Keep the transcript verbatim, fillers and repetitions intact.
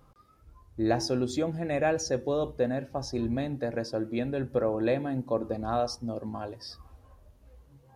La solución general se puede obtener fácilmente resolviendo el problema en coordenadas normales.